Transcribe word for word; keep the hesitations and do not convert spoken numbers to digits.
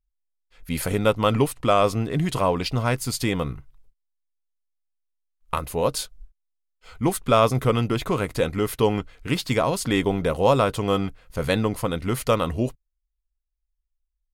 Wie verhindert man Luftblasen in hydraulischen Heizsystemen? Antwort: Luftblasen können durch korrekte Entlüftung, richtige Auslegung der Rohrleitungen, Verwendung von Entlüftern an Hoch